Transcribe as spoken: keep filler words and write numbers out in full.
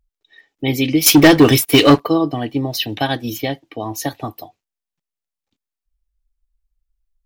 Mais il décida de rester Okor dans les dimensions paradisiaques pour un certain temps.